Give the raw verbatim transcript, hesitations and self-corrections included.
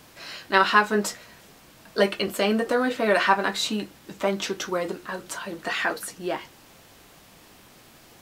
Now I haven't, like in saying that they're my favourite, I haven't actually ventured to wear them outside of the house yet.